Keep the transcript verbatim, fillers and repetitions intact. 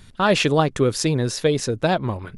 I should like to have seen his face at that moment.